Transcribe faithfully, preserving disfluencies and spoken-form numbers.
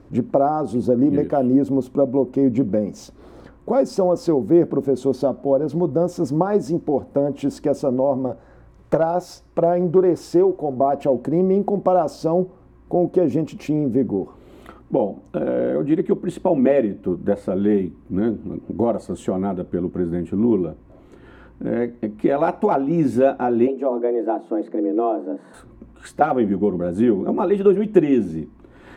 de prazos ali, Isso. mecanismos para bloqueio de bens. Quais são, a seu ver, professor Sapori, as mudanças mais importantes que essa norma traz para endurecer o combate ao crime em comparação com o que a gente tinha em vigor? Bom, é, eu diria que o principal mérito dessa lei, né, agora sancionada pelo presidente Lula, é, é que ela atualiza a lei de organizações criminosas que estava em vigor no Brasil. É uma lei de dois mil e treze.